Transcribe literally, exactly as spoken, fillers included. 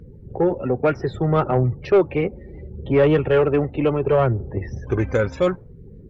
lo cual se suma a un choque que hay alrededor de un kilómetro antes. ¿Tuviste el sol?